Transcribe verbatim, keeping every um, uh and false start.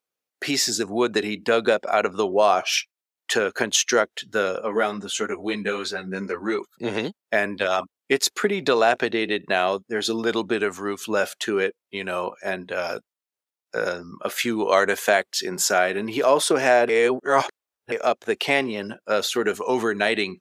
pieces of wood that he dug up out of the wash to construct the around the sort of windows and then the roof. Mm-hmm. And um, it's pretty dilapidated now. There's a little bit of roof left to it, you know, and uh, um, a few artifacts inside. And he also had a, up the canyon, a sort of overnighting